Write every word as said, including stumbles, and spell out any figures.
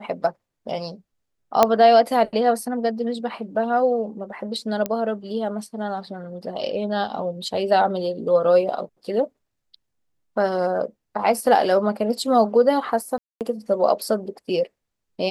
بحبها يعني. اه بضيع وقتي عليها، بس انا بجد مش بحبها، وما بحبش ان انا بهرب ليها مثلا عشان زهقانه او مش عايزه اعمل اللي ورايا او كده. ف بحس لا، لو ما كانتش موجوده حاسه إن كده تبقى ابسط بكتير.